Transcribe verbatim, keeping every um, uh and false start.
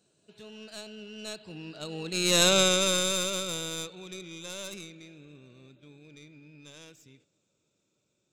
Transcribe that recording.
أنكم أولياء لله من